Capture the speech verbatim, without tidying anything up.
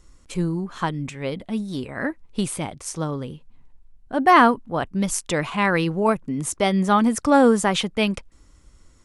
Two hundred a year, he said slowly. About what Mister Harry Wharton spends on his clothes, I should think.